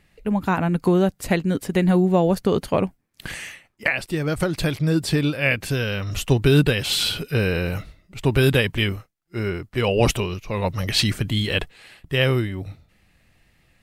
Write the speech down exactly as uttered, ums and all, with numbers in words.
Demokraterne gået og talt ned til den her uge var overstået, tror du? Ja, altså, de har i hvert fald talt ned til, at øh, Storbededags, øh, Storbededag blev, øh, blev overstået, tror jeg godt, man kan sige, fordi at det er jo, jo